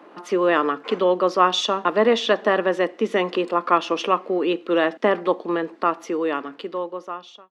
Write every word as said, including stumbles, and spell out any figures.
akciójának kidolgozása, a Veresre tervezett tizenkét lakásos lakóépület tervdokumentációjának kidolgozása.